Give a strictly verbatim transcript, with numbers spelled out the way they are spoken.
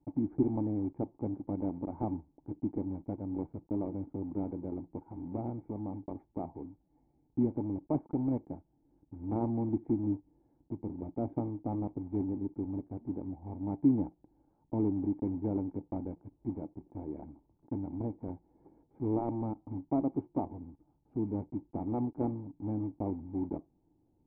Tapi firman yang diucapkan kepada Abraham ketika menyatakan bahwa setelah orang Israel berada dalam perhambaan selama empat ratus tahun, Dia akan melepaskan mereka. Namun di sini, di perbatasan tanah perjanjian itu, mereka tidak menghormatinya oleh memberikan jalan kepada ketidakpercayaan. Karena mereka selama empat ratus tahun sudah ditanamkan mental budak.